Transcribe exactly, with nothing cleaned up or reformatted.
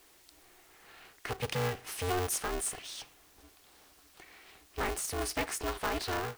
Kapitel vierundzwanzig. Meinst du, es wächst noch weiter?